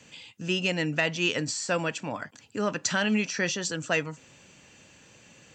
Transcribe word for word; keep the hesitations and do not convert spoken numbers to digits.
vegan and veggie, and so much more. You'll have a ton of nutritious and flavorful